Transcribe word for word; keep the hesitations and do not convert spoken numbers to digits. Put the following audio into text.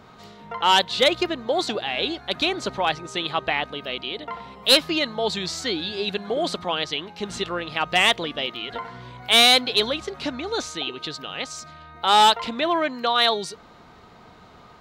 Uh, Jacob and Mozu A, again surprising seeing how badly they did. Effie and Mozu C, even more surprising considering how badly they did. And Elite and Camilla C, which is nice. Uh, Camilla and Niles